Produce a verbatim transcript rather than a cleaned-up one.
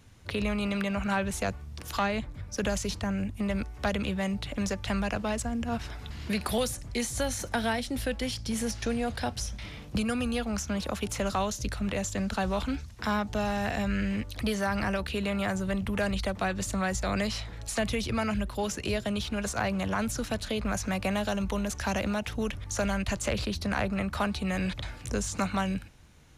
Okay, Leonie, nimm dir noch ein halbes Jahr frei, sodass ich dann in dem, bei dem Event im September dabei sein darf. Wie groß ist das Erreichen für dich, dieses Junior Cups? Die Nominierung ist noch nicht offiziell raus, die kommt erst in drei Wochen. Aber ähm, die sagen alle, okay, Leonie, also wenn du da nicht dabei bist, dann weiß ich auch nicht. Es ist natürlich immer noch eine große Ehre, nicht nur das eigene Land zu vertreten, was man ja generell im Bundeskader immer tut, sondern tatsächlich den eigenen Kontinent. Das ist nochmal ein